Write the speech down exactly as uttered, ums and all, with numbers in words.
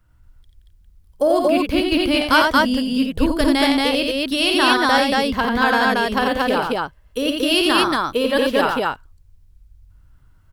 ओह् गिट्ठे गिट्ठे हत्थ गिट्ठू कन्नै एह् केह् नां दा इत्थै न्हाड़ा इत्थै रक्खेआ एह् केह् नां एह् रक्खेआ।